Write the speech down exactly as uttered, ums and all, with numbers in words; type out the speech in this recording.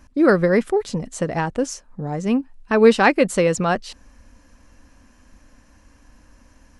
"You are very fortunate," said Athos, rising. "I wish I could say as much."